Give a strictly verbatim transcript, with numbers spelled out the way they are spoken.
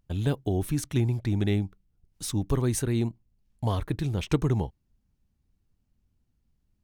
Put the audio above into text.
നല്ല office cleaning ടീമിനെയും സൂപ്പർവൈസറെയും മാർക്കറ്റിൽ നഷ്ടപ്പെടുമോ?